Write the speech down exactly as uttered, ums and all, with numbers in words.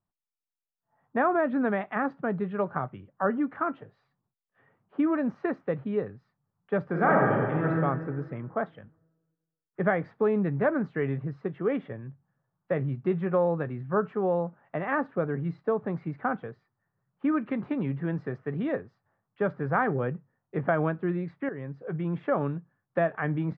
Now imagine that I asked my digital copy, "Are you conscious?" He would insist that he is, just as I would in response to the same question. If I explained and demonstrated his situation, that he's digital, that he's virtual, and asked whether he still thinks he's conscious, he would continue to insist that he is, just as I would if I went through the experience of being shown that I'm being